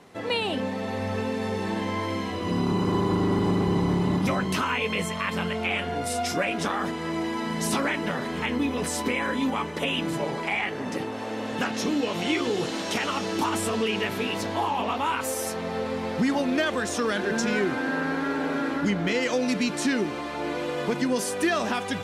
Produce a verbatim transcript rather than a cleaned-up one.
Me! Your time is at an end, stranger. Surrender, and we will spare you a painful end. The two of you cannot possibly defeat all of us. We will never surrender to you. We may only be two, but you will still have to